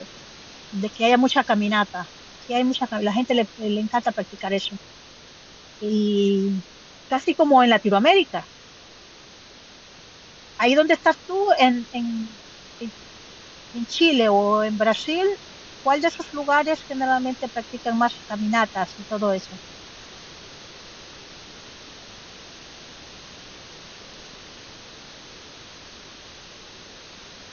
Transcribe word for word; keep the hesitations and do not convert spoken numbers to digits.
de que haya mucha caminata. Sí hay mucha, la gente le, le encanta practicar eso. Y casi como en Latinoamérica. Ahí donde estás tú, en, en, en Chile o en Brasil, ¿cuál de esos lugares generalmente practican más caminatas y todo eso?